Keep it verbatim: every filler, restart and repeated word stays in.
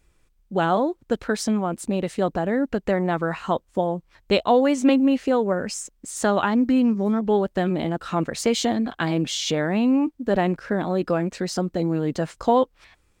well, the person wants me to feel better, but they're never helpful. They always make me feel worse. So I'm being vulnerable with them in a conversation. I'm sharing that I'm currently going through something really difficult.